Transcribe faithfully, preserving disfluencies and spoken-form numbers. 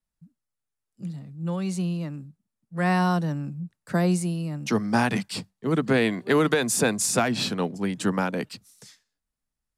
you know, noisy and loud and crazy and dramatic. It would have been it would have been sensationally dramatic.